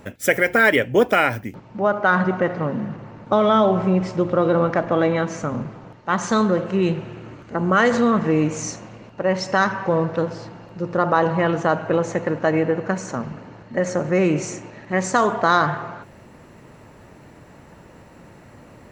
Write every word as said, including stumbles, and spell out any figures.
Secretária, boa tarde. Boa tarde, Petrônio. Olá, ouvintes do programa Catolé em Ação. Passando aqui para mais uma vez prestar contas do trabalho realizado pela Secretaria de Educação. Dessa vez, ressaltar